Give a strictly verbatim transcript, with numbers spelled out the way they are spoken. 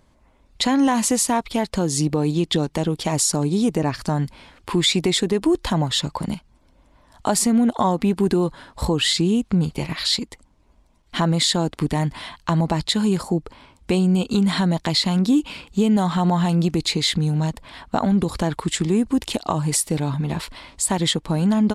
چند لحظه صبر کرد تا زیبایی جاده رو که از سایه درختان پوشیده شده بود تماشا کنه. آسمون آبی بود و خورشید می درخشید. همه شاد بودن، اما بچه‌های خوب بین این همه قشنگی یه ناهماهنگی به چشم می اومد و اون دختر کوچولویی بود که آهسته راه می رفت، سرشو پایین انداخت